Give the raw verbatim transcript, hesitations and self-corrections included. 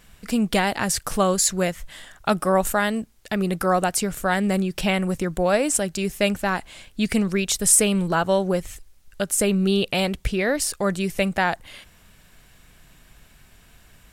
You can get as close with a girlfriend, I mean a girl that's your friend, than you can with your boys? Like, do you think that you can reach the same level with, let's say, me and Pierce? Or do you think that